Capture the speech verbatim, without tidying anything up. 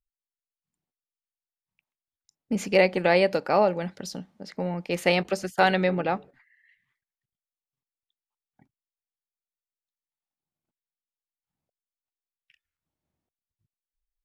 Ni siquiera que lo haya tocado a algunas personas. Así como que se hayan procesado en el mismo lado.